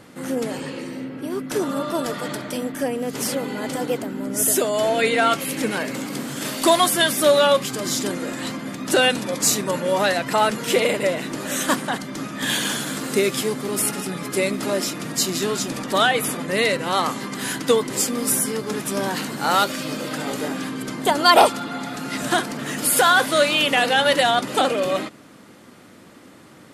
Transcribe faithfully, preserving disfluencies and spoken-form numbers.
よくのこのこと天界の地をまたげたものだ。そうイラつくなよ。この戦争が起きた時点で天も地ももはや関係ねえ。敵を殺すことに天界人も地上人も大差ねえな。どっちも捨て汚れた悪魔の顔だ。黙れ。さぞいい眺めであったろう。